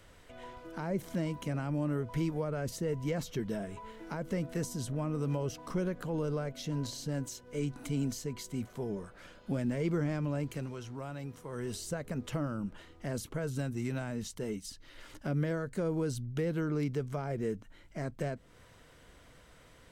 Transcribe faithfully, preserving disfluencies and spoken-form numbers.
I think, and I want to repeat what I said yesterday, I think this is one of the most critical elections since eighteen sixty-four, when Abraham Lincoln was running for his second term as President of the United States. America was bitterly divided at that